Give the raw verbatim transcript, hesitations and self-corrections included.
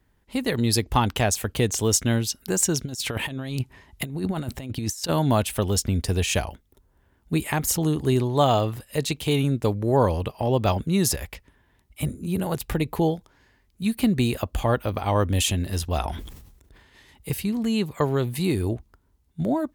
Hey there, Music Podcast for Kids listeners. This is Mister Henry, and we want to thank you so much for listening to the show. We absolutely love educating the world all about music. And you know what's pretty cool? You can be a part of our mission as well. If you leave a review, more